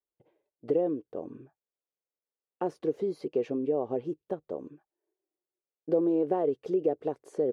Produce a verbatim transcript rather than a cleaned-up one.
drömt om. Astrofysiker som jag har hittat dem. De är verkliga platser